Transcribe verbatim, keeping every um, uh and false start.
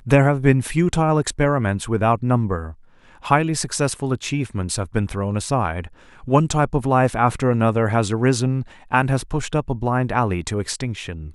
There have been futile experiments without number. Highly successful achievements have been thrown aside. One type of life after another has arisen and has pushed up a blind alley to extinction.